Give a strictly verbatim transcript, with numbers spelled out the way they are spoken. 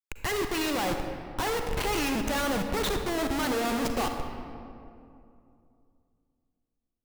Anything you like. I will pay you down a bushelful of money on the spot.